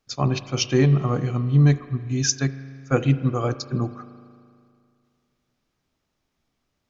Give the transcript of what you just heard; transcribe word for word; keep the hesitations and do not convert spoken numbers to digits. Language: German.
Zwar nicht verstehen, aber ihre Mimik und Gestik verrieten bereits genug.